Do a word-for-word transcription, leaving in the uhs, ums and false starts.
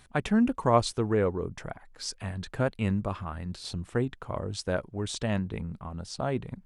I turned across the railroad tracks and cut in behind some freight cars that were standing on a siding.